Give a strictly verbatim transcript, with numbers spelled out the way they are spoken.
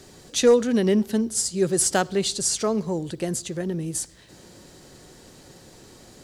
Children and infants, you have established a stronghold against your enemies.